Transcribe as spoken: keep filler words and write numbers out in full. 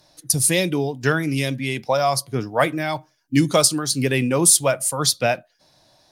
to FanDuel during the N B A playoffs, because right now new customers can get a no sweat first bet